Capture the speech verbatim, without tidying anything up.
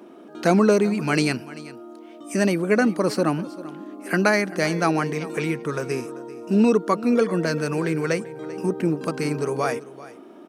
தமிழருவி மணியன். இதனை விகடன் பிரசுரம் இரண்டாயிரத்தி ஐந்தாம் ஆண்டில் வெளியிட்டுள்ளது. முன்னூறு பக்கங்கள் கொண்ட இந்த நூலின் விலை நூற்றி முப்பத்தி ஐந்து ரூபாய்.